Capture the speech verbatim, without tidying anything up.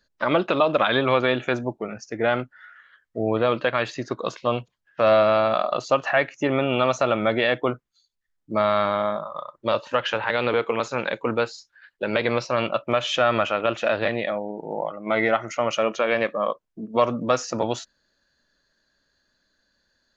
عملت اللي اقدر عليه، اللي هو زي الفيسبوك والانستجرام، وده قلت لك على تيك توك اصلا. فاثرت حاجات كتير منه، ان انا مثلا لما اجي اكل ما ما اتفرجش على حاجه وانا باكل، مثلا اكل بس. لما اجي مثلا اتمشى ما اشغلش اغاني، او لما اجي رايح مشوار ما اشغلش اغاني، يبقى برضه بس ببص